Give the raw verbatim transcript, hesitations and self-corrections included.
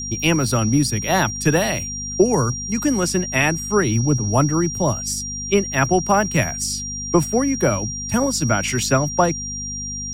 the Amazon Music app today. Or you can listen ad-free with Wondery Plus in Apple Podcasts. Before you go, tell us about yourself by